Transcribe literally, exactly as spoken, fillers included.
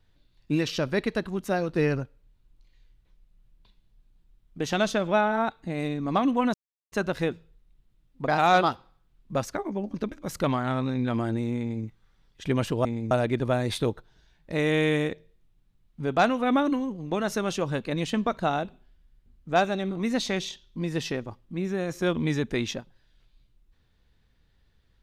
לשווק את הקבוצה יותר. בשנה שעברה, אמרנו בואו נעשה קצת אחר. בהסכמה. בהסכמה, ברור, תמיד בהסכמה. למה אני... יש לי משהו רע להגיד, אבל אני אשתוק. ובאנו ואמרנו, בואו נעשה משהו אחר, כי אני יושם בקהל, ואז אני אומר, מי זה שש? מי זה שבע? מי זה עשר? מי זה תשע?